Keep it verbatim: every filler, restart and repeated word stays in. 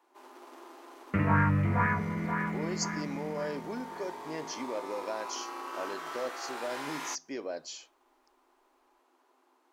Wójskej móhłoj wulkotnje dźiwadło hrać, ale docyła nic spěwać.